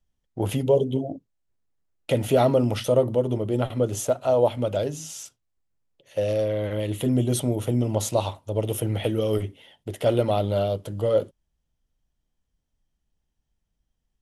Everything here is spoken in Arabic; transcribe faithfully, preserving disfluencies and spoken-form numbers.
وفي برضو كان في عمل مشترك برضو ما بين احمد السقا واحمد عز. آه الفيلم اللي اسمه فيلم المصلحة، ده برضو فيلم حلو قوي. بيتكلم على تجار.